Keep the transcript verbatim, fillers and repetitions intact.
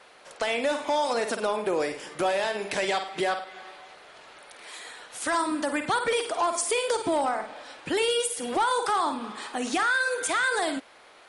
แต่เนื้อห้องในทำนองโดยไบรอันขยับยับ From the Republic of Singapore please welcome a young talent